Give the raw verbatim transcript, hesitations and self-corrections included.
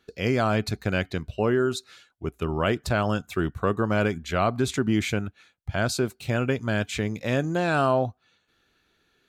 A I to connect employers with the right talent through programmatic job distribution, passive candidate matching, and now